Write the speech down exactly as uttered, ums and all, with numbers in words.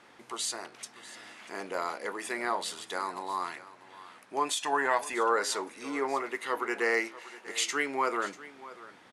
percent, and uh, everything else is down the line. One story off the R S O E I wanted to cover today: extreme weather in